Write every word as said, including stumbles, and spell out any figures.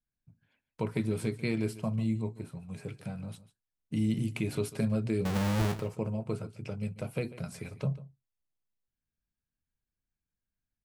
porque yo sé que él es tu amigo, que son muy cercanos y, y que esos temas de una u otra forma, pues a ti también te afectan, ¿cierto?